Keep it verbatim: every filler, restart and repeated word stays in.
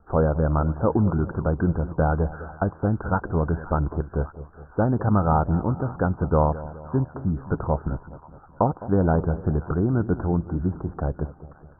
Feuerwehrmann verunglückte bei Güntersberge, als sein Traktorgespann kippte. Seine Kameraden und das ganze Dorf sind tief betroffen. Ortswehrleiter Philipp Brehme betont die Wichtigkeit des